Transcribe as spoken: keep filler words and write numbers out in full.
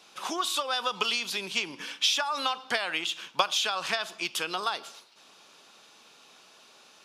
whosoever believes in him shall not perish, but shall have eternal life.